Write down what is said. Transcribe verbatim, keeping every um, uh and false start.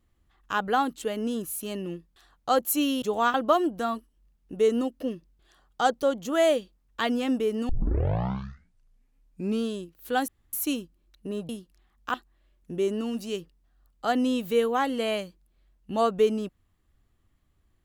Ablaoncueni sienu oti jogo album dan benu kun otojue aniem benu ni Francis ni a benu vie oni ve wale mo beni